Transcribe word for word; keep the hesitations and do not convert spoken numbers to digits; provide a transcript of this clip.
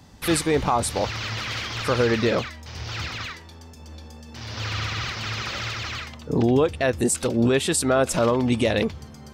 physically impossible for her to do. Look at this delicious amount of time I'm going to be getting.